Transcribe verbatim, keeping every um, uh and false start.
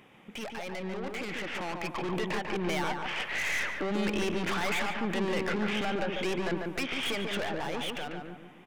die einen Nothilfefonds gegründet hat im März, um eben freischaffenden Künstlern das Leben ein bisschen zu erleichtern.